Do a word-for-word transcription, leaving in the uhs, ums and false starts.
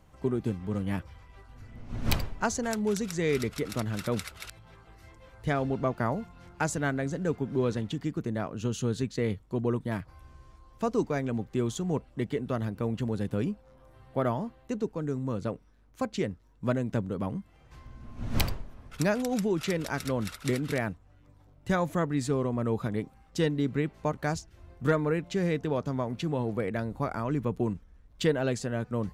của đội tuyển Bồ Đào Nha. Arsenal mua Zirkzee để kiện toàn hàng công. Theo một báo cáo, Arsenal đang dẫn đầu cuộc đua giành chữ ký của tiền đạo Joshua Zirkzee của Bologna. Pháo thủ của anh là mục tiêu số một để kiện toàn hàng công trong mùa giải tới. Qua đó, tiếp tục con đường mở rộng, phát triển và nâng tầm đội bóng. Ngã ngũ vụ trên Arnold đến Real. Theo Fabrizio Romano khẳng định trên Debrief Podcast, Real Madrid chưa hề từ bỏ tham vọng chiếc mùa hậu vệ đang khoác áo Liverpool trên Alexander Arnold